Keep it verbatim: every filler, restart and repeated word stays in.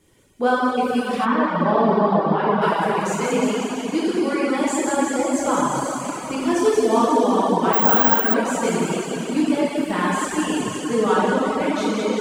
Well, if you have wall-to-wall Wi-Fi for Xfinity, you can worry less about dead spots. Because with wall-to-wall Wi-Fi from Xfinity, you get fast speed, reliable connection